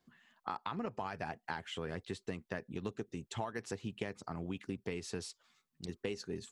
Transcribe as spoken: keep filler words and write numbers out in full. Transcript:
Uh, I'm going to buy that, actually. I just think that you look at the targets that he gets on a weekly basis, is basically his